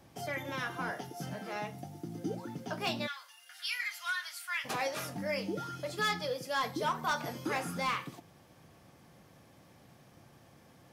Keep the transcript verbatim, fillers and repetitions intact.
a certain amount of hearts, okay? Okay, now, here is one of his friends. Alright, this is green. What you gotta do is you gotta jump up and press that.